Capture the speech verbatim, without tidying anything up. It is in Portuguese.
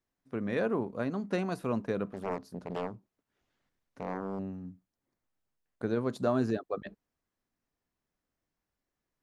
primeiro, aí não tem mais fronteira pros outros, entendeu? Então, quer dizer, eu vou te dar um exemplo. A minha-